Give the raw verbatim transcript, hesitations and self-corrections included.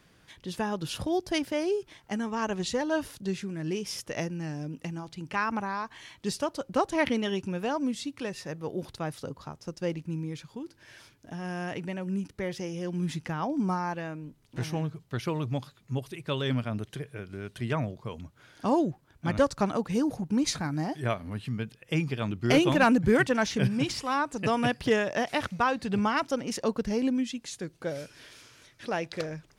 Dus wij hadden schooltv en dan waren we zelf de journalist en, uh, en had een camera. Dus dat, dat herinner ik me wel. Muziekles hebben we ongetwijfeld ook gehad. Dat weet ik niet meer zo goed. Uh, ik ben ook niet per se heel muzikaal, maar... Um, persoonlijk uh, persoonlijk mocht, mocht ik alleen maar aan de, tri- uh, de triangel komen. Oh, maar uh, dat kan ook heel goed misgaan, hè? Ja, want je bent één keer aan de beurt. Eén dan. keer aan de beurt en als je mislaat, dan heb je uh, echt buiten de maat. Dan is ook het hele muziekstuk uh, gelijk... Uh,